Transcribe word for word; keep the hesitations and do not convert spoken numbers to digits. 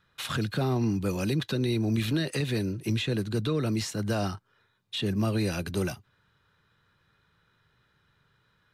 חלקם באוהלים קטנים, ומבנה אבן עם שלט גדול, המסעדה של מריה הגדולה.